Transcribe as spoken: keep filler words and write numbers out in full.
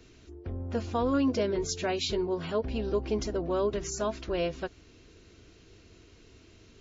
The following demonstration will help you look into the world of software for